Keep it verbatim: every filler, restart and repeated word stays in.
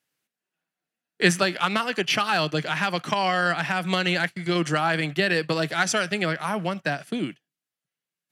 It's like, I'm not like a child. Like I have a car, I have money, I could go drive and get it. But like I started thinking like, I want that food.